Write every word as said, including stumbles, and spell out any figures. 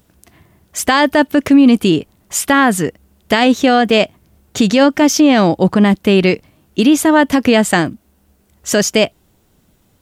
スタートアップコミュニティスターズ代表で起業家支援を行っている入澤拓也さん、そして